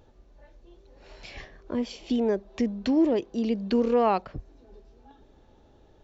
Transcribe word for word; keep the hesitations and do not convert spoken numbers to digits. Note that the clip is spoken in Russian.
афина ты дура или дурак